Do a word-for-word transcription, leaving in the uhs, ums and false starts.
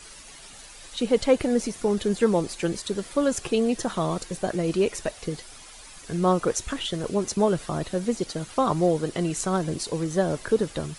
She had taken Missus Thornton's remonstrance to the full as keenly to heart as that lady expected, and Margaret's passion at once mollified her visitor far more than any silence or reserve could have done.